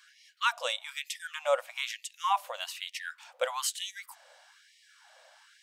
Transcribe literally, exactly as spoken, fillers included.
Luckily, you can turn the notifications off for this feature, but it will still record